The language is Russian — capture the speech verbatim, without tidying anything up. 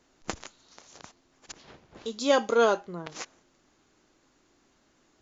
иди обратно